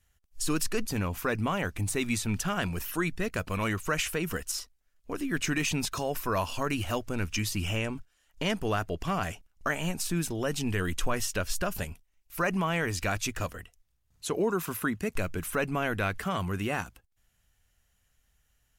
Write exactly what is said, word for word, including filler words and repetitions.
So it's good to know Fred Meyer can save you some time with free pickup on all your fresh favorites. Whether your traditions call for a hearty helping of juicy ham, ample apple pie, or Aunt Sue's legendary twice-stuffed stuffing, Fred Meyer has got you covered. So order for free pickup at fred meyer dot com or the app.